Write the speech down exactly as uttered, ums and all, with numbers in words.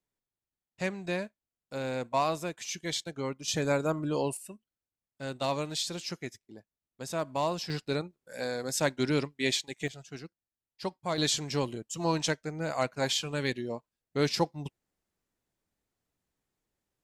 hem de e, bazı küçük yaşında gördüğü şeylerden bile olsun e, davranışları çok etkili. Mesela bazı çocukların e, mesela görüyorum bir yaşında iki yaşında çocuk çok paylaşımcı oluyor. Tüm oyuncaklarını arkadaşlarına veriyor. Böyle çok